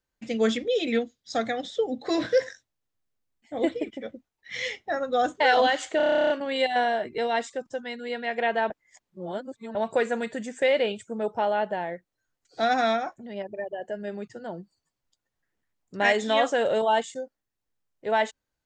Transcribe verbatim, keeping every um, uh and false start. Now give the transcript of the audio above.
tem gosto de milho, só que é um suco. É horrível. Eu não gosto, não. É, eu acho que eu não ia... Eu acho que eu também não ia me agradar. É uma coisa muito diferente pro meu paladar. Aham. Não ia agradar também muito, não. Mas, Aqui nossa, eu... eu acho... Eu acho